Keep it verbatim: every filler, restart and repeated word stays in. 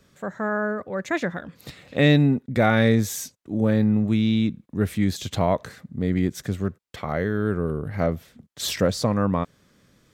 for her or treasure her. And guys, when we refuse to talk, maybe it's because we're tired or have stress on our mind.